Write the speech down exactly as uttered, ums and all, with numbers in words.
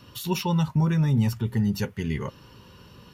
Слушал нахмуренно и несколько нетерпеливо.